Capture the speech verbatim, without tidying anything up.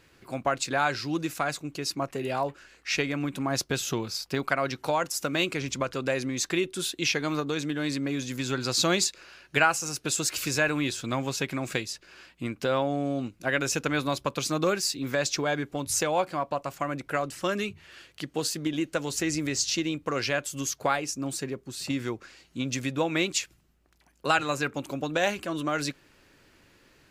Compartilhar ajuda e faz com que esse material chegue a muito mais pessoas. Tem o canal de cortes também, que a gente bateu dez mil inscritos e chegamos a dois milhões e meio de visualizações, graças às pessoas que fizeram isso, não você que não fez. Então, agradecer também aos nossos patrocinadores, investweb ponto co, que é uma plataforma de crowdfunding que possibilita vocês investirem em projetos dos quais não seria possível individualmente. lare lazer ponto com ponto br, que é um dos maiores